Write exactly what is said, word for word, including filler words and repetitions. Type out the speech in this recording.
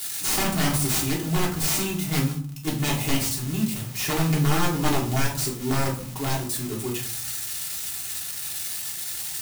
Sometimes they see it, and when it perceived him, it made haste to meet him, showing him all the little marks of love and gratitude of which